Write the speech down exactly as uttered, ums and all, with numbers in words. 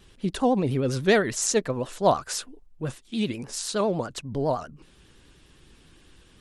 He told me he was very sick of the flux with eating so much blood.